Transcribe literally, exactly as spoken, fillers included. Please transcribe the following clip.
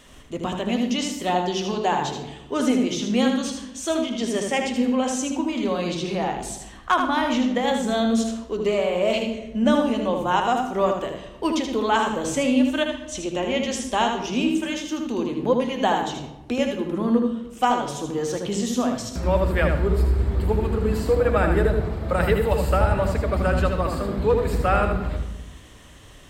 Departamento de Estradas de Rodagem. Os investimentos são de dezessete vírgula cinco milhões de reais. Há mais de dez anos, o D E R não renovava a frota. O titular da CEINFRA, Secretaria de Estado de Infraestrutura e Mobilidade, Pedro Bruno, fala sobre as aquisições. Novas viaturas que vão contribuir sobremaneira para reforçar a nossa capacidade de atuação em todo o Estado.